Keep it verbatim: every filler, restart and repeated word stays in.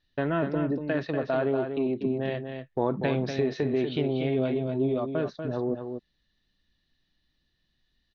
है ना, तुम जितना ऐसे बता रहे हो कि तुमने बहुत टाइम से इसे देखी नहीं है ये वाली मूवी वापस, मैं वो